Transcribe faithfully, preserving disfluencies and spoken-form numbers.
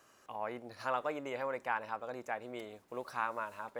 อ๋อทางเราก็ยินดีให้บริการนะครับแล้วก็ดีใจที่มีลูกค้ามานะครับ